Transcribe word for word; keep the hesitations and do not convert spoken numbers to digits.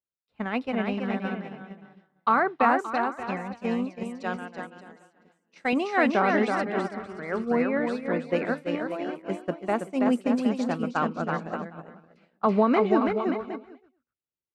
Can I get an amen? Our best parenting is done on our knees. Training our daughters to be prayer warriors for their family is the best thing we can teach them about motherhood. A woman who